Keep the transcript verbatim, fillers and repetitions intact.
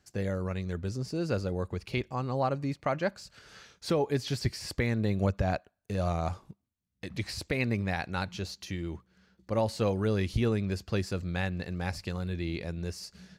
they are running their businesses, as I work with Kate on a lot of these projects. So it's just expanding what that, uh, expanding that, not just to, but also really healing this place of men and masculinity and this